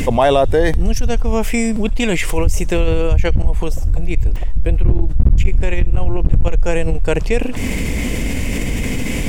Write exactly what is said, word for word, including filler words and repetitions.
Că mai late? Nu știu dacă va fi utilă și folosită așa cum a fost gândită. Pentru cei care n-au loc de parcare în cartier,